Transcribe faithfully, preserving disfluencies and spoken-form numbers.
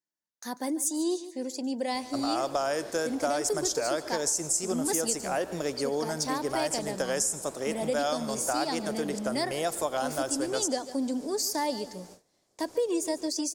Kapan sih virus ini berakhir? Am Arbeiten, da ist man stärker. Es sind siebenundvierzig Alpenregionen, die gemeinsam Interessen vertreten werden. Und da geht natürlich dann mehr voran, als wenn das... Covid ini nggak kunjung usai gitu. Tapi di satu sisi